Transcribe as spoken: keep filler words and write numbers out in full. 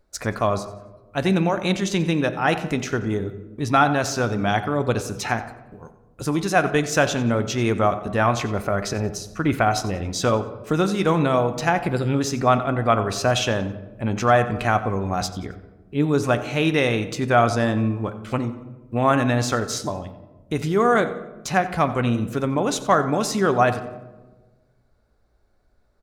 it's going to cause. I think the more interesting thing that I can contribute is not necessarily macro, but it's the tech world. So we just had a big session in O G about the downstream effects, and it's pretty fascinating. So for those of you who don't know, tech has obviously gone undergone a recession and a dry up in capital in the last year. It was like heyday two thousand twenty-one, and then it started slowing. If you're a tech company, for the most part, most of your life